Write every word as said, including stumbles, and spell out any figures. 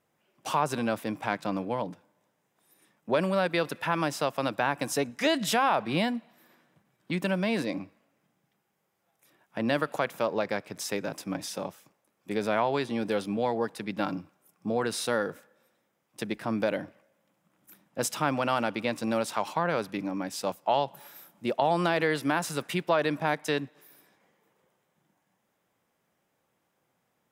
positive enough impact on the world? When will I be able to pat myself on the back and say, good job, Ian, you did amazing? I never quite felt like I could say that to myself because I always knew there's more work to be done, more to serve, to become better. As time went on, I began to notice how hard I was being on myself. All the all-nighters, masses of people I'd impacted,